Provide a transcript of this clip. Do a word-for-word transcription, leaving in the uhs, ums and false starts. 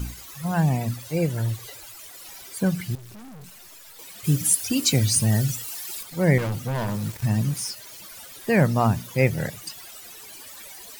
My favorite. So Pete, Pete's teacher says, wear your long pants. They're my favorite.